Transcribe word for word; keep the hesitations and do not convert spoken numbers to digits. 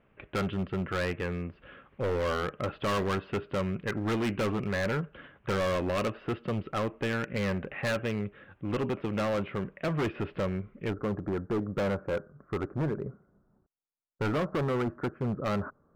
Dungeons and Dragons or a Star Wars system. It really doesn't matter. There are a lot of systems out there, and having little bits of knowledge from every system is going to be a big benefit for the community. There's also no restrictions on